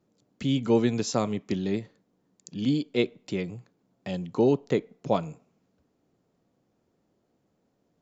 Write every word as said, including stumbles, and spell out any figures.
P Govindasamy Pillai, Lee Ek Tieng and Goh Teck Phuan.